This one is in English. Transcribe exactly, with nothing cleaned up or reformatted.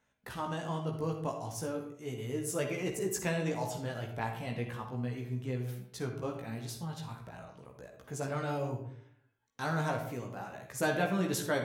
comment on the book, but also it is like it's it's kind of the ultimate like backhanded compliment you can give to a book, and I just want to talk about it a little bit because I don't know I don't know how to feel about it because I've definitely described